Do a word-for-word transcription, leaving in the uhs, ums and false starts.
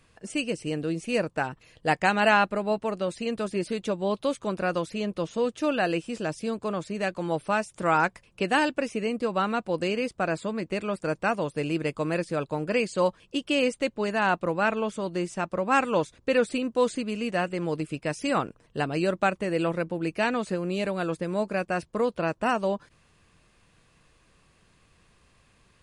sigue siendo incierta. La Cámara aprobó por doscientos dieciocho votos contra doscientos ocho la legislación conocida como Fast Track, que da al presidente Obama poderes para someter los tratados de libre comercio al Congreso y que éste pueda aprobarlos o desaprobarlos, pero sin posibilidad de modificación. La mayor parte de los republicanos se unieron a los demócratas pro tratado,